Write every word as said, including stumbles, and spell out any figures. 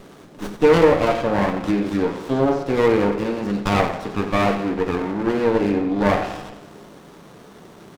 The stereo echelon gives you a full stereo ins and outs to provide you with a really lush